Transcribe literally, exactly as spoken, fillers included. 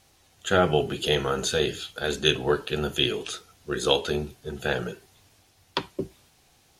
Travel became unsafe, as did work in the fields, resulting in famine.